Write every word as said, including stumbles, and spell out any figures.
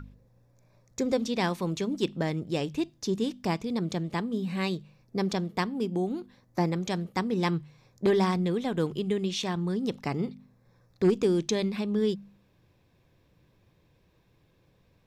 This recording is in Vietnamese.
Trung tâm Chỉ đạo Phòng chống dịch bệnh giải thích chi tiết ca thứ năm trăm tám mươi hai, năm trăm tám mươi bốn và năm trăm tám mươi lăm đều là nữ lao động Indonesia mới nhập cảnh, tuổi từ trên hai mươi